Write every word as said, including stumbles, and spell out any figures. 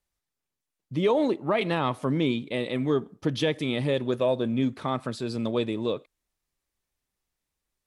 The only right now for me, and, and we're projecting ahead with all the new conferences and the way they look,